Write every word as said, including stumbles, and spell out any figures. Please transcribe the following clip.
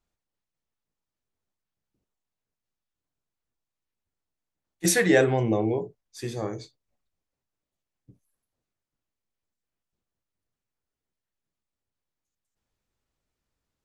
¿Qué sería el mondongo? Sí, sabes.